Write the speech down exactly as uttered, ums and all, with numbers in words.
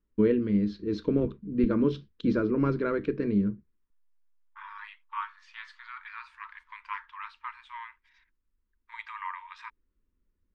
Fue el mes. Es como, digamos, quizás lo más grave que he tenido. Ay, parce, sí, es que eso- esas fra- contracturas, parce, son muy dolorosas.